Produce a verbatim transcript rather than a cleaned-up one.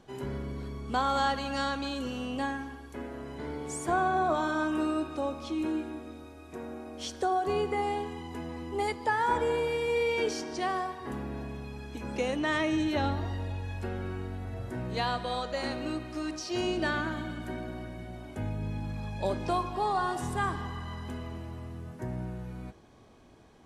周りがみんな騒ぐとき一人で寝たりしちゃいけないよ。野暮で無口な男はさ